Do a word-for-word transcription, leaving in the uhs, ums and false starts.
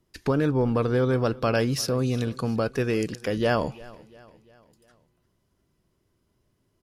Participó en el bombardeo de Valparaíso y en el combate de El Callao.